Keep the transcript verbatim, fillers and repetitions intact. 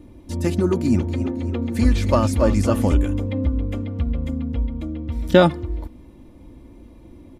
Technologien. Viel Spaß bei dieser Folge. Ja.